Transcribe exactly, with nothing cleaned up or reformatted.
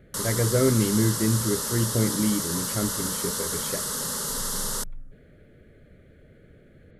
Regazzoni moved into a three-point lead in the championship over Scheckter.